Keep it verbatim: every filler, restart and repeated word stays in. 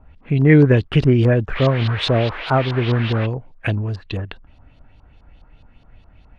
He knew that Kitty had thrown herself out of the window and was dead.